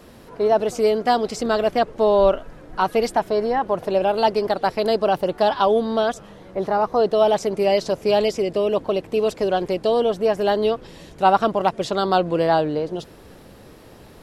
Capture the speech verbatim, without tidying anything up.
Querida presidenta, muchísimas gracias por hacer esta feria, por celebrarla aquí en Cartagena y por acercar aún más el trabajo de todas las entidades sociales y de todos los colectivos que durante todos los días del año trabajan por las personas más vulnerables. Nos